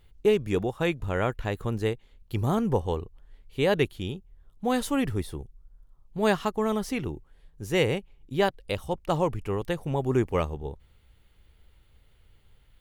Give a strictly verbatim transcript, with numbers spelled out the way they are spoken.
এই ব্যৱসায়িক ভাড়াৰ ঠাইখন যে কিমান বহল সেয়া দেখি মই আচৰিত হৈছোঁ! মই আশা কৰা নাছিলো যে ইয়াত এসপ্তাহৰ ভিতৰতে সোমাবলৈ পৰা হ'ব।